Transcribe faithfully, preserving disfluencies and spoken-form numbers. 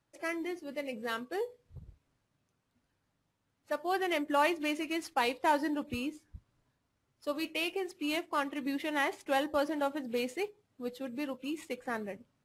Understand this with an example. Suppose an employee's basic is five thousand rupees. So we take his P F contribution as twelve percent of his basic, which would be rupees six hundred.